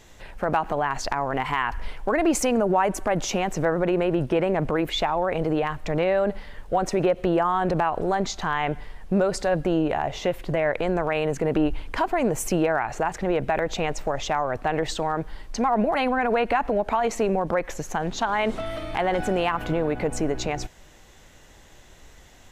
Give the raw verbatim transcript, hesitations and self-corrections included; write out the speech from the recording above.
For about the last hour and a half, we're going to be seeing the widespread chance of everybody maybe getting a brief shower into the afternoon. Once we get beyond about lunchtime, most of the uh, shift there in the rain is going to be covering the Sierra, so that's going to be a better chance for a shower or thunderstorm. Tomorrow morning, we're going to wake up and we'll probably see more breaks of sunshine, and then it's in the afternoon we could see the chance